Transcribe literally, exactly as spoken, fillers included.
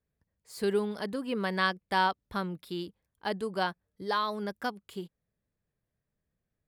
ꯁꯨꯔꯨꯡ ꯑꯗꯨꯒꯤ ꯃꯅꯥꯛꯇ ꯐꯝꯈꯤ ꯑꯗꯨꯒ ꯂꯥꯎꯅ ꯀꯞꯈꯤ꯫